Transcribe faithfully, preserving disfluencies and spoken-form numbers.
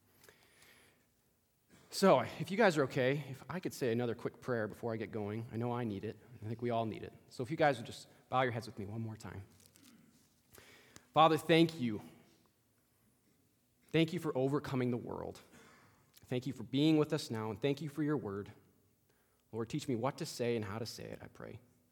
So, if you guys are okay, if I could say another quick prayer before I get going. I know I need it. I think we all need it. So if you guys would just bow your heads with me one more time. Father, thank you. Thank you for overcoming the world. Thank you for being with us now, and thank you for your word. Lord, teach me what to say and how to say it, I pray.